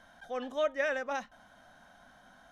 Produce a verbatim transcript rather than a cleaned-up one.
คนโคตรเยอะเลยป่ะ